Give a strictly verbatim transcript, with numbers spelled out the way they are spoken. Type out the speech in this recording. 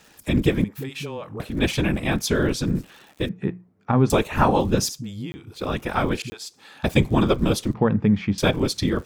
and giving facial recognition and answers. And it, it I was like, how will this be used? Like, I was just, I think one of the most important things she said was, to your